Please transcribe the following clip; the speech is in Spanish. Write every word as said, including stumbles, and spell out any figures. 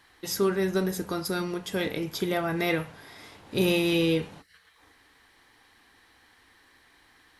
El sur es donde se consume mucho el, el chile habanero. Eh,